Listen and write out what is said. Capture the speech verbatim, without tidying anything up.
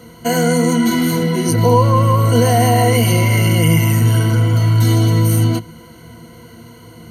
Is all I have.